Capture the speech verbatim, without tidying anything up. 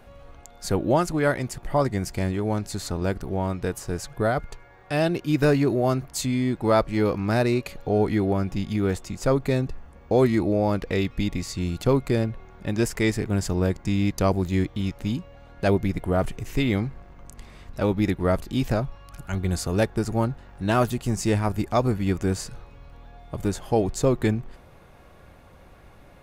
So once we are into Polygon Scan, you want to select one that says grabbed, and either you want to grab your Matic, or you want the U S D token, or you want a B T C token. In this case, you're going to select the W E T. That would be the grabbed Ethereum. That would be the grabbed Ether. I'm going to select this one. Now, as you can see, I have the overview of this of this whole token.